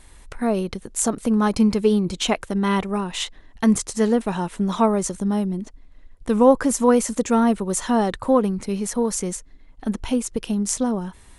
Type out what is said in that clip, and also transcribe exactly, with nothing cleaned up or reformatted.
prayed that something might intervene to check the mad rush and to deliver her from the horrors of the moment. The raucous voice of the driver was heard calling to his horses, and the pace became slower.